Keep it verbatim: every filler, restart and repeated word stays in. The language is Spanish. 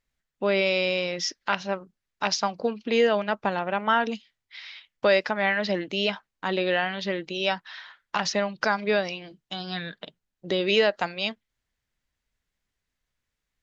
Pues hasta, hasta un cumplido, una palabra amable puede cambiarnos el día, alegrarnos el día, hacer un cambio en, en el, de vida también.